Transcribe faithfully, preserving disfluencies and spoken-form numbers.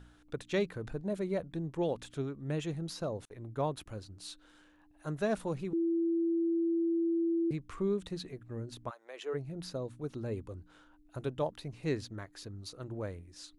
But Jacob had never yet been brought to measure himself in God's presence, and therefore he he proved his ignorance by measuring himself with Laban and adopting his maxims and ways.